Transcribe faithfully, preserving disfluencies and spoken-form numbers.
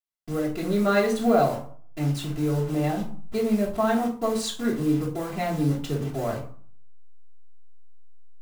"Reckon you might as well," answered the old man, giving a final close scrutiny before handing it to the boy.